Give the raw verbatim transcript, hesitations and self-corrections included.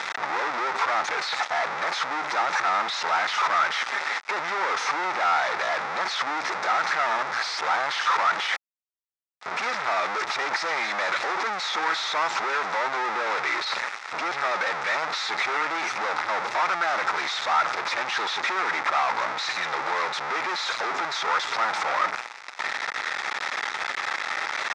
Know your profits at netsuite.com slash crunch. Get your free guide at netsuite.com slash crunch. GitHub takes aim at open source software vulnerabilities. GitHub Advanced Security will help automatically spot potential security problems in the world's biggest open source platform.